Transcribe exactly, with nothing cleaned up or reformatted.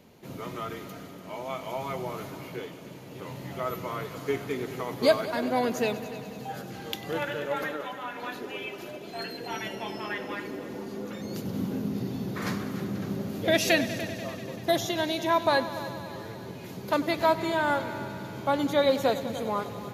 I'm not eating. All I, all I want is a shake. So you got to buy a big thing of chocolate. Yep, I'm going to. Christian, Christian, I need your help, bud. Come pick out the um, Ben and Jerry says what you want.